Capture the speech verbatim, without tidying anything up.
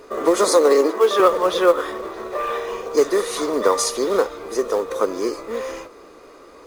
Bonjour Sandrine. Bonjour, bonjour. Il y a deux films dans ce film. Vous êtes dans le premier.